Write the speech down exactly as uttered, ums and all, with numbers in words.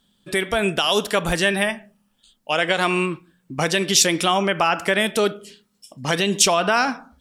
तिरपन दाऊद का भजन है। और अगर हम भजन की श्रृंखलाओं में बात करें तो भजन चौदह